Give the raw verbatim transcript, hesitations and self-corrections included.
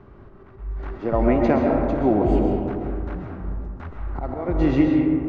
geralmente é a parte do osso. Agora digite